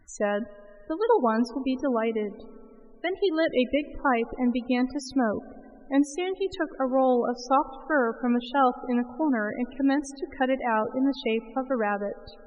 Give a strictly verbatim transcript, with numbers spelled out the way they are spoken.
said, "The little ones will be delighted." Then he lit a big pipe and began to smoke, and soon he took a roll of soft fur from a shelf in a corner and commenced to cut it out in the shape of a rabbit.